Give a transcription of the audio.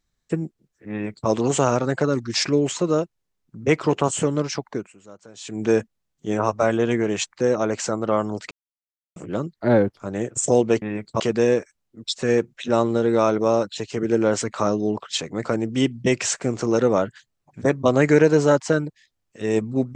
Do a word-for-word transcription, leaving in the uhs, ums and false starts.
e, kadrosu her ne kadar güçlü olsa da bek rotasyonları çok kötü zaten. Şimdi yeni haberlere göre işte Alexander Arnold falan. Evet. Hani sol bek de işte planları galiba çekebilirlerse Kyle Walker çekmek. Hani bir bek sıkıntıları var. Ve bana göre de zaten e, bu